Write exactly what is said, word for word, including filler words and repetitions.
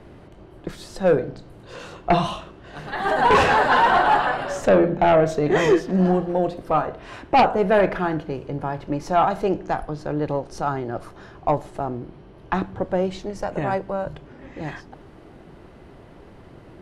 It was so, oh, so embarrassing. I was mortified. But they very kindly invited me, so I think that was a little sign of, of um, approbation. Is that the yeah. right word? Yes.